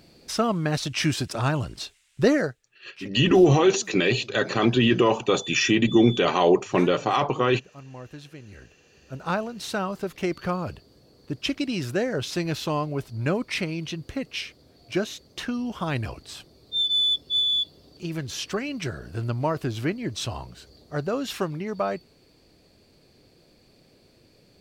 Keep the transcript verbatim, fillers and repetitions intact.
some Massachusetts islands. There, Guido Holzknecht erkannte jedoch, dass die Schädigung der Haut von der Verabreichung on Martha's Vineyard, an island south of Cape Cod. The chickadees there sing a song with no change in pitch, just two high notes. Even stranger than the Martha's Vineyard songs are those from nearby